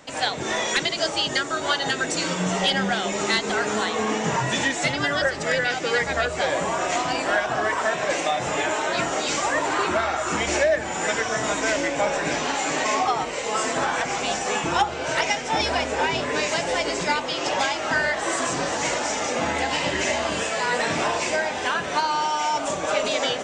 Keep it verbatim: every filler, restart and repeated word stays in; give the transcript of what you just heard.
So, I'm going to go see number one and number two in a row at the ArcLight. Did you see anyone wants to join me? I'll be there by myself. We were at the red carpet last year. You, you were? Yeah, we did. Pacific Rim was there. We covered it. Oh, that's amazing. Oh, I got to tell you guys, my, my website is dropping July first. w w w dot com. It's going to be amazing.